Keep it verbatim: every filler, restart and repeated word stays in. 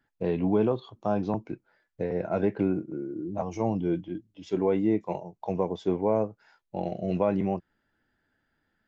et louer l'autre, par exemple. Et avec l- l'argent de, de, de ce loyer qu'on qu'on va recevoir, on, on va alimenter